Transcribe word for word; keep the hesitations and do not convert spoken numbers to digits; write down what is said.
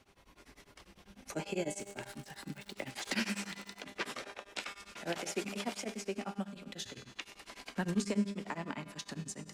vorhersehbaren Sachen, möchte ich einfach sagen. Aber deswegen, ich habe es ja deswegen auch noch nicht unterschrieben. Man muss ja nicht mit allem einverstanden sein.